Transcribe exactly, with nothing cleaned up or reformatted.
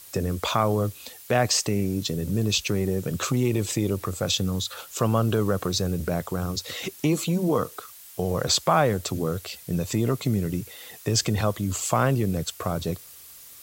and empower backstage and administrative and creative theater professionals from underrepresented backgrounds. If you work or aspire to work in the theater community, this can help you find your next project